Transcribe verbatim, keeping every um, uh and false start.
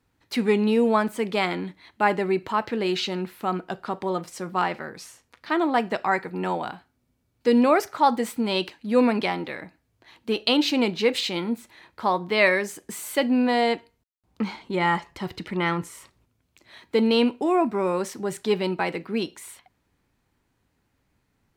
to renew once again by the repopulation from a couple of survivors, kind of like the Ark of Noah. The Norse called the snake Jormungandr. The ancient Egyptians called theirs Sedme... Yeah, tough to pronounce. The name Ouroboros was given by the Greeks.